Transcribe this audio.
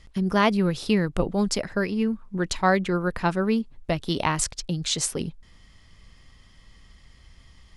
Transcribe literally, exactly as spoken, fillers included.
"I'm glad you are here, but won't it hurt you, retard your recovery?" Becky asked anxiously.